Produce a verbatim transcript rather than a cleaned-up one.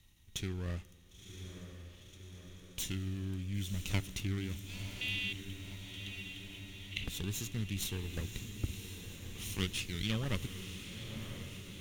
to uh, to use my cafeteria. So this is going to be sort of like fridge here. You know what? I think